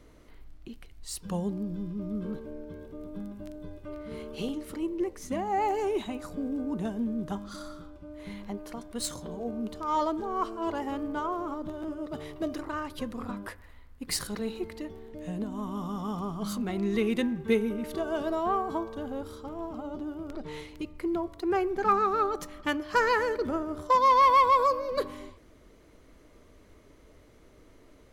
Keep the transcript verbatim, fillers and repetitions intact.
Ik spon. Heel vriendelijk zei hij goedendag en trad beschroomd al nader en nader. Mijn draadje brak, ik schrikte en ach, mijn leden beefden al te gader. Ik knoopte mijn draad en herbegon.